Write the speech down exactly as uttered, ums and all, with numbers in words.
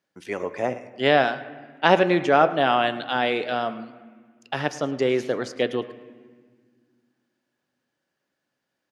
and feel okay. Yeah. I have a new job now, and I um, I have some days that were scheduled